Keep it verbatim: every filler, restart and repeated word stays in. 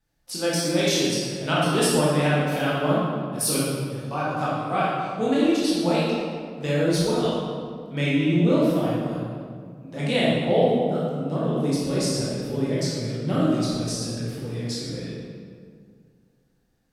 some excavations, and up to this point they haven't found one, and so if the Bible can't be right, well, maybe just wait there as well. Maybe you will find one. Again, all not, not all these places have been fully excavated. None of these places have been fully excavated.